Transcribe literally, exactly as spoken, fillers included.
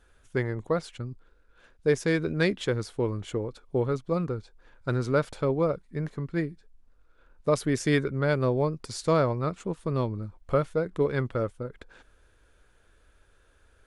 thing in question, they say that nature has fallen short, or has blundered, and has left her work incomplete. Thus we see that men are wont to style natural phenomena, perfect or imperfect,